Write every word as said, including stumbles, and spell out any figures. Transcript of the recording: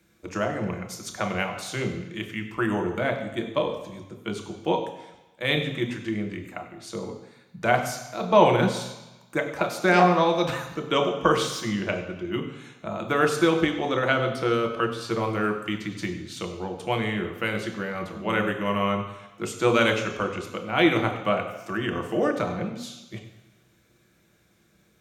the Dragonlance that's coming out soon. If you pre-order that, you get both. You get the physical book and you get your D and D copy. So that's a bonus. That cuts down on all the, the double purchasing you had to do. Uh, there are still people that are having to purchase it on their V T Ts, so Roll twenty or Fantasy Grounds or whatever going on. There's still that extra purchase, but now you don't have to buy it three or four times.